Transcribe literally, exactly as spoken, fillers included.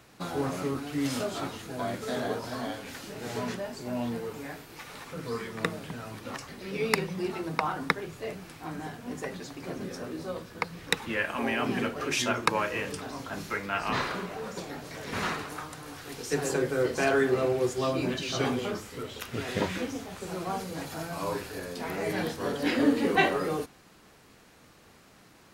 four thirteen and six forty-four, along with thirty-one town. You're leaving the bottom pretty thick on that. Is that just because it's a result? Yeah, I mean, I'm going to push that right in and bring that up. It said the battery level was low and it shone. Okay. Okay.